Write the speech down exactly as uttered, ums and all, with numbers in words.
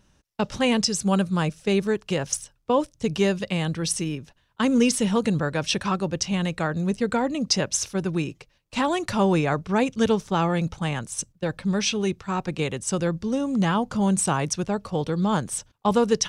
A plant is one of my favorite gifts, both to give and receive. I'm Lisa Hilgenberg of Chicago Botanic Garden with your gardening tips for the week. Kalanchoe are bright little flowering plants. They're commercially propagated, so their bloom now coincides with our colder months. Although the